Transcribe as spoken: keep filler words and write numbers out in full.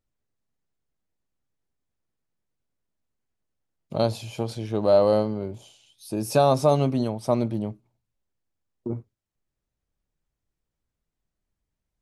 Ouais, c'est sûr, c'est chaud. Bah ouais, mais c'est c'est un, c'est un opinion, c'est un opinion.